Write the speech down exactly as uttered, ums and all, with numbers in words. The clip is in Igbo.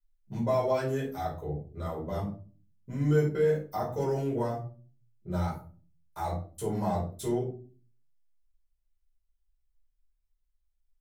mbawanye akụ na ụba, mmepe akụrụngwa na atụmatụ